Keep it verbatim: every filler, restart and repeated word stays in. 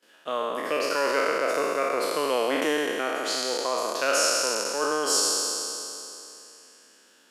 Um, because now we've got that, got postponed all weekend, after some more positive tests from the Cardinals.